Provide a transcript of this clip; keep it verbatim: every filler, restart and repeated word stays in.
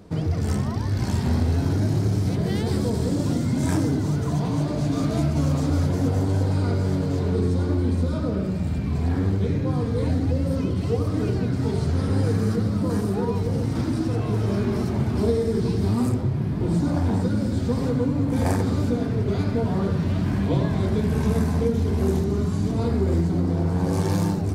Well, I think the transmission was sideways on that.